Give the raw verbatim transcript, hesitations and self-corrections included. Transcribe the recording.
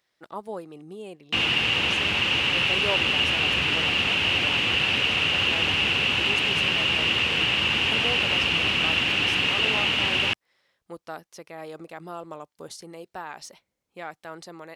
avoimin mieliliikkeeseen, että ei ole mitään sellaista pelottelua. Just sille, että on muutama sellainen paikka, missä haluaa käydä, mutta sekään ei ole mikään maailmanloppu, jos sinne ei pääse. Ja että on semmoinen